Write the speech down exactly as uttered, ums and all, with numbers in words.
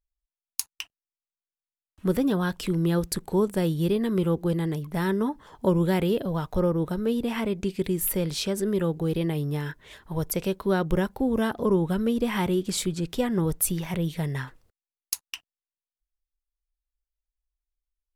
Mũthenya wa Kiumia ũtukũ thaa igĩrĩ na mĩrongo ĩna na ithano, ũrugarĩ ũgakorwo ũrũgamĩire harĩ degrees Celsius mĩrongo ĩrĩ na inya. Ũhotekeku wa mbura kuura ũrũgamĩire harĩ gĩcunjĩ kĩa noti harĩ igana.